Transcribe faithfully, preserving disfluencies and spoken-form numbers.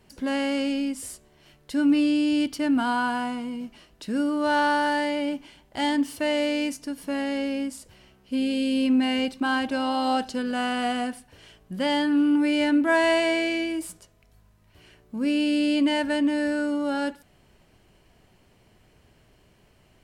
place. To meet him eye to eye and face to face. He made my daughter laugh, then we embraced. We never knew what